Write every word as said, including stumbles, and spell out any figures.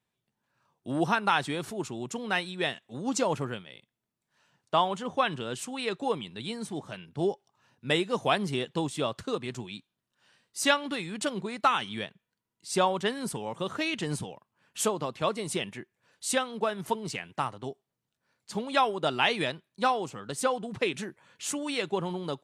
武汉大学附属中南医院吴教授认为，导致患者输液过敏的因素很多，每个环节都需要特别注意。相对于正规大医院，小诊所和黑诊所受到条件限制，相关风险大得多。从药物的来源、药水的消毒配置、输液过程中的